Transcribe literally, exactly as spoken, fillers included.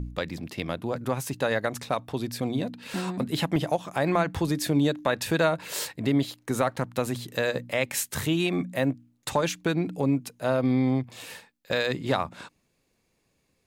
bei diesem Thema. Du, du hast dich da ja ganz klar positioniert. Mhm. Und ich habe mich auch einmal positioniert bei Twitter, indem ich gesagt habe, dass ich äh, extrem enttäuscht bin und ähm, äh, ja...